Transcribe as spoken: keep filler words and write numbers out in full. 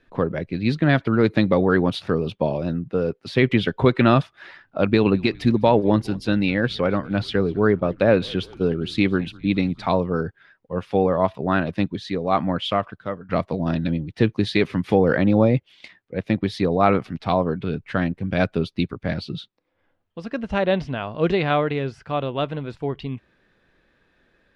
quarterback. He's going to have to really think about where he wants to throw this ball. And the, the safeties are quick enough uh, to be able to get to the ball once it's in the air, so I don't necessarily worry about that. It's just the receivers beating Tolliver or Fuller off the line. I think we see a lot more softer coverage off the line. I mean, we typically see it from Fuller anyway, but I think we see a lot of it from Tolliver to try and combat those deeper passes. Let's look at the tight ends now. O J Howard, he has caught eleven of his fourteen